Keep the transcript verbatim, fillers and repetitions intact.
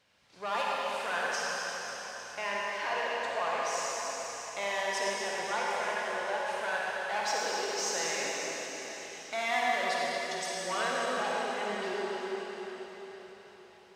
right front and cut it twice. And so you have the right front and the left front absolutely the same. And there's just one button and loop.